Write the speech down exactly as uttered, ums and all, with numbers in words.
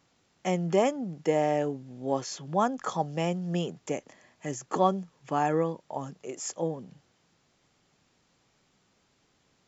and then there was one comment made that has gone viral on its own